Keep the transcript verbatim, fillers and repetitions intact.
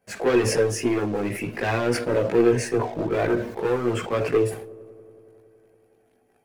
las cuales han sido modificadas para poderse jugar con los cuatro